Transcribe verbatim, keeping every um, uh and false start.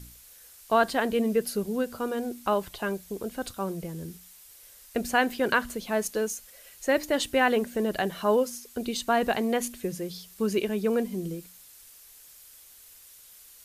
Orte, an denen wir zur Ruhe kommen, auftanken und Vertrauen lernen. Im Psalm vierundachtzig heißt es: Selbst der Sperling findet ein Haus und die Schwalbe ein Nest für sich, wo sie ihre Jungen hinlegt.